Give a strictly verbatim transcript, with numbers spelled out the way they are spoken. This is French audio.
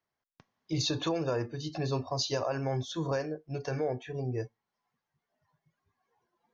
Il se tourne vers les petites maisons princières allemandes souveraines, notamment en Thuringe.